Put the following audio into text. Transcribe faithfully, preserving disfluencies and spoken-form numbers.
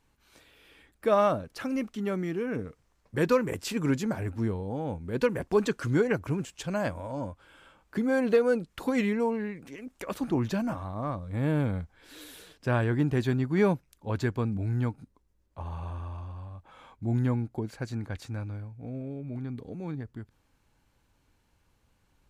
그러니까 창립기념일을 매달 며칠 그러지 말고요. 매달 몇 번째 금요일에 그러면 좋잖아요. 금요일 되면 토요일, 일요일 껴서 놀잖아. 예. 자, 여긴 대전이고요. 어제 본 목련, 아, 목련꽃 사진 같이 나눠요. 오, 목련 너무 예뻐요.